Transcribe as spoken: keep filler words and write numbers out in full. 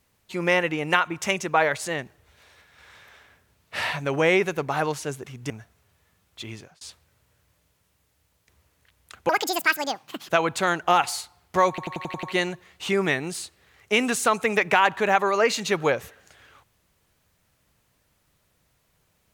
humanity and not be tainted by our sin. And the way that the Bible says that he did, Jesus. But what could Jesus possibly do? That would turn us, broken humans, into something that God could have a relationship with.